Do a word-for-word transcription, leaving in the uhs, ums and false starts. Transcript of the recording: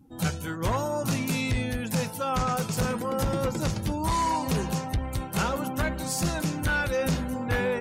After all the years they thought I was a fool, I was practicing night and day.